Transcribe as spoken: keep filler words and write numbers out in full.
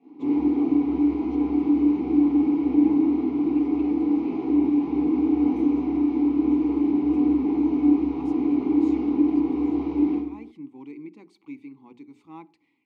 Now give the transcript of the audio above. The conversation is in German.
Wurde im Mittagsbriefing heute gefragt,